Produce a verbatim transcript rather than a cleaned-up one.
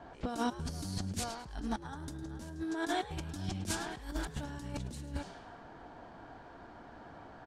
boss, I'm on my